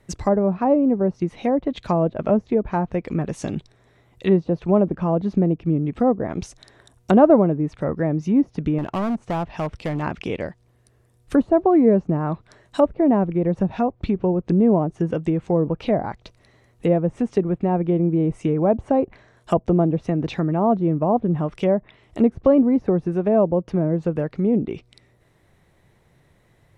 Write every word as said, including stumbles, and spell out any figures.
is part of Ohio University's Heritage College of Osteopathic Medicine. It is just one of the college's many community programs. Another one of these programs used to be an on-staff healthcare navigator. For several years now, healthcare navigators have helped people with the nuances of the Affordable Care Act. They have assisted with navigating the A C A website, helped them understand the terminology involved in healthcare, and explained resources available to members of their community.